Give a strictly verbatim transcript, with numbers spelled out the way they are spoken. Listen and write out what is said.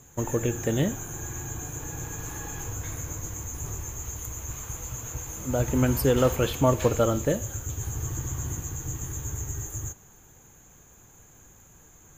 ಕೊಟ್ಟಿರ್ತೇನೆ. Documents ಎಲ್ಲ fresh ಮಾಡಿಕೊಡ್ತಾರಂತೆ.